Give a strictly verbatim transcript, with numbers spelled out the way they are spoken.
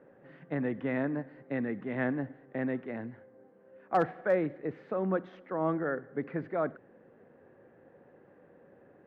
and again and again and again. Our faith is so much stronger because God